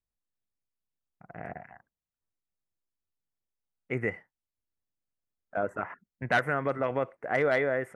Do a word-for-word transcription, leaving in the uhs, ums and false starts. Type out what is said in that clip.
آه. ايه ده؟ اه صح، انت عارف ان انا بتلخبط. ايوه ايوه ايوه،